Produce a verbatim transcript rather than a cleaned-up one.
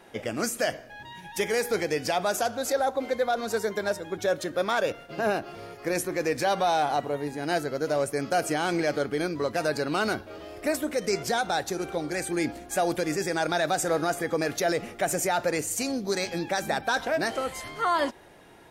E că nu stă. Ce crezi tu, că degeaba s-a dus el acum câteva luni să se întâlnească cu Churchill pe mare? Crezi tu că degeaba aprovizionează cu atâta ostentație Anglia torpilând blocada germană? Crezi tu că degeaba a cerut Congresului să autorizeze înarmarea vaselor noastre comerciale ca să se apere singure în caz de atac? Ce toți?